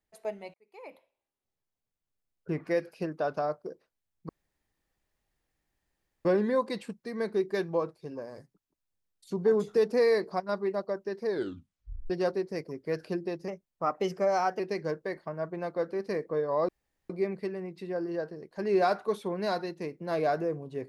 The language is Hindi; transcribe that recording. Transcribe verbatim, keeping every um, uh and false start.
बचपन में क्रिकेट। क्रिकेट खेलता था। गर्मियों की छुट्टी में क्रिकेट बहुत खेला है। सुबह अच्छा। उठते थे, खाना पीना करते थे, फिर जाते थे क्रिकेट खेलते थे, वापस घर आते थे, घर पे खाना पीना करते थे, कोई और गेम खेलने नीचे चले जाते थे, खाली रात को सोने आते थे, इतना याद है मुझे।